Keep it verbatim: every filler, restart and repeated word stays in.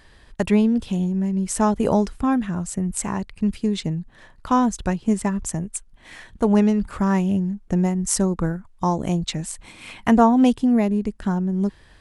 A dream came, and he saw the old farmhouse in sad confusion, caused by his absence, the women crying, the men sober, all anxious, and all making ready to come and look